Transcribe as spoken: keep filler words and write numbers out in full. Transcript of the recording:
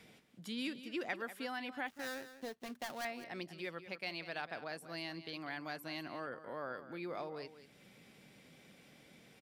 Do you did you ever feel any pressure to think that way? I mean, did you ever pick any of it up at Wesleyan, being around Wesleyan, or or were you always